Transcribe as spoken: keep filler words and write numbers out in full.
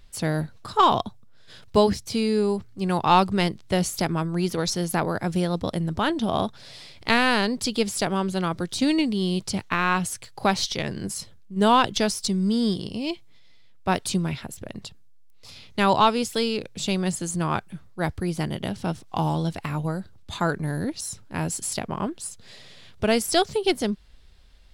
answer call, both to, you know, augment the stepmom resources that were available in the bundle and to give stepmoms an opportunity to ask questions, not just to me, but to my husband. Now, obviously, Seamus is not representative of all of our partners as stepmoms, but I still think it's important